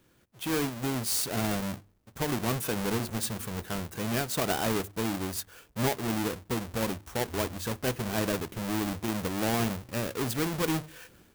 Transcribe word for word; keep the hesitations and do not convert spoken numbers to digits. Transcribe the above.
Jerry, there's um, probably one thing that is missing from the current team. Outside of A F B, there's not really that big body prop like yourself back in the heyday that can really bend the line. Uh, is there anybody